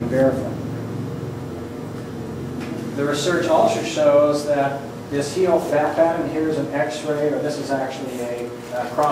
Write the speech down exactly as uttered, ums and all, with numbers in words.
Verify. The research also shows that this heel fat pattern here is an X-ray, or this is actually a uh, cross